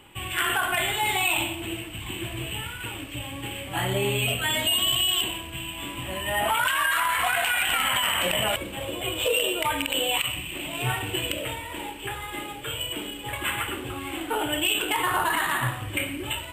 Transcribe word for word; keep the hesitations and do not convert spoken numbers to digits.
เอาต่อไปเรื่อยๆเลยมาเลยมาเลยขี้งอนเงี้ยของหนูนี่จ้า